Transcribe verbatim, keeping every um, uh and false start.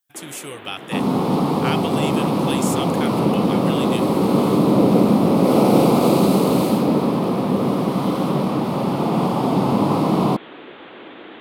Too sure about that. I believe it'll play some kind of role. I really do.